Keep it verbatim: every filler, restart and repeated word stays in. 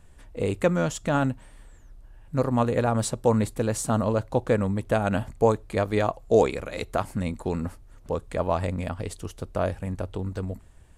eikä myöskään normaalielämässä ponnistellessaan ole kokenut mitään poikkeavia oireita, niin kuin poikkeavaa hengenahdistusta tai rintatuntemusta.